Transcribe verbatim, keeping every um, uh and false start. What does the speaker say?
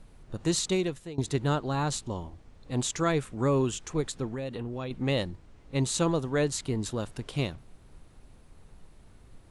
But this state of things did not last long, and strife rose twixt the red and white men, and some of the redskins left the camp.